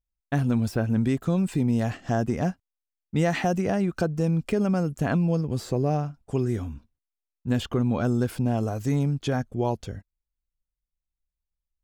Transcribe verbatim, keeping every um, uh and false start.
أهلا وسهلا بكم في مياه هادئة. مياه هادئة يقدم كلمة للتأمل والصلاة كل يوم. نشكر مؤلفنا العظيم جاك والتر.